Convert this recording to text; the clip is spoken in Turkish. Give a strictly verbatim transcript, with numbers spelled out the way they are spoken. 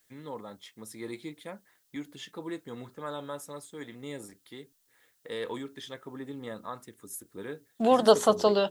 oradan çıkması gerekirken yurt dışı kabul etmiyor. Muhtemelen ben sana söyleyeyim, ne yazık ki e, o yurt dışına kabul edilmeyen Antep fıstıkları bizim Burada satılıyor.